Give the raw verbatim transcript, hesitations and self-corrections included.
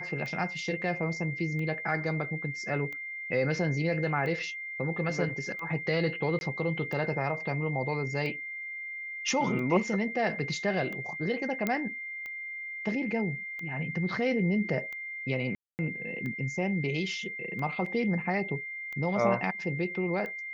في عشان قاعد في الشركه، فمثلا في زميلك قاعد جنبك ممكن تساله. آه، مثلا زميلك ده ما عرفش، فممكن مثلا م- تسال واحد تالت وتقعدوا تفكروا انتوا الثلاثه تعرفوا تعملوا الموضوع ده ازاي. شغل م- تحس بص. ان انت بتشتغل. وغير كده كمان تغيير جو. يعني انت متخيل ان انت، يعني الانسان بيعيش مرحلتين من حياته، ان هو مثلا اه قاعد في البيت طول الوقت